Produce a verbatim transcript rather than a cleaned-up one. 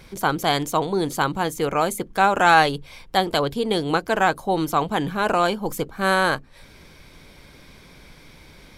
สามแสนสองหมื่นสามพันสี่ร้อยสิบเก้ารายตั้งแต่วันที่หนึ่งมกราคมสองพันห้าร้อยหกสิบห้า